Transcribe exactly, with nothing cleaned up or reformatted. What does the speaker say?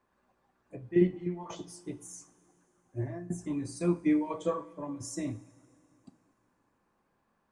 A baby washes its hands in soapy water from a sink.